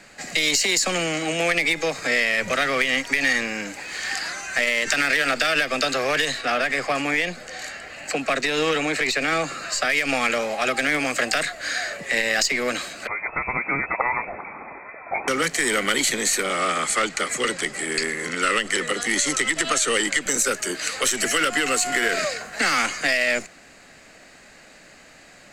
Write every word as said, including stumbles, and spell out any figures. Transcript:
Y sí, son un, un muy buen equipo, eh, por algo vienen, vienen eh, tan arriba en la tabla con tantos goles, la verdad que juegan muy bien. Fue un partido duro, muy friccionado, sabíamos a lo, a lo que nos íbamos a enfrentar, eh, así que bueno. Hablaste de la amarilla en esa falta fuerte que en el arranque del partido hiciste. ¿Qué te pasó ahí? ¿Qué pensaste? ¿O se te fue la pierna sin querer? No, eh...